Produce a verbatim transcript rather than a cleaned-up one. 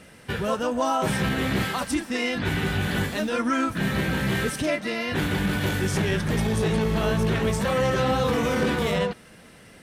Well, the walls are too thin, and the roof is caved in. This year's Christmas is a buzz, can we start it all over again?